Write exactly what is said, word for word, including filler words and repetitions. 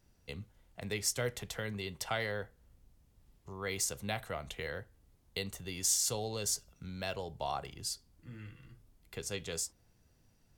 and they start to turn the entire race of Necrontyr into these soulless metal bodies. Because mm. they just